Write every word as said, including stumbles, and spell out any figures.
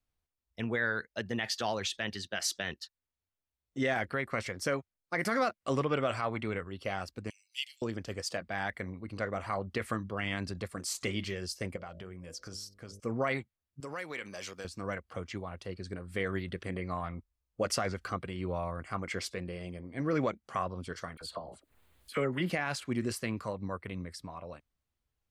and where uh, the next dollar spent is best spent? Yeah, great question. So I can talk about a little bit about how we do it at Recast, but then maybe we'll even take a step back and we can talk about how different brands at different stages think about doing this, because because the right the right way to measure this and the right approach you want to take is going to vary depending on what size of company you are and how much you're spending and, and really what problems you're trying to solve. So at Recast, we do this thing called marketing mix modeling.